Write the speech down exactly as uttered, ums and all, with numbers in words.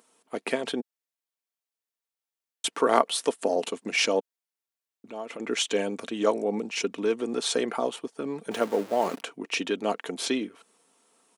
I can't. It's perhaps the fault of Michel. Did not understand that a young woman should live in the same house with him and have a want which she did not conceive.